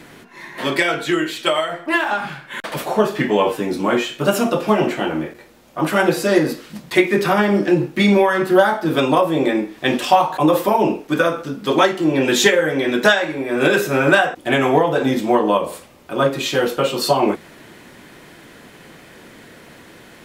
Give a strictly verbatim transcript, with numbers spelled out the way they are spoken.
Look out, Jewish star. Yeah. Of course people love things, Moish, but that's not the point I'm trying to make. I'm trying to say is take the time and be more interactive and loving and, and talk on the phone without the, the liking and the sharing and the tagging and this and that. And in a world that needs more love, I'd like to share a special song with you.